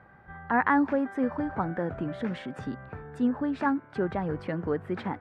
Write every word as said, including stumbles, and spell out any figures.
而安徽最辉煌的鼎盛时期，仅徽商就占有全国资产